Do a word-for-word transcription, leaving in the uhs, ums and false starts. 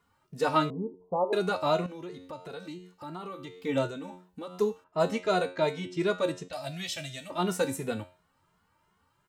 ಜಹಾಂಗೀರ್ ಸಾವಿರದ ಆರುನೂರ ಇಪ್ಪತ್ತರಲ್ಲಿ ಅನಾರೋಗ್ಯಕ್ಕೀಡಾದನು ಮತ್ತು ಅಧಿಕಾರಕ್ಕಾಗಿ ಚಿರಪರಿಚಿತ ಅನ್ವೇಷಣೆಯನ್ನು ಅನುಸರಿಸಿದನು.